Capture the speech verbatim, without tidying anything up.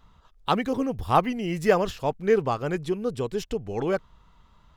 আমি কখনো ভাবিনি যে আমার স্বপ্নের বাগানের জন্য যথেষ্ট বড় এক!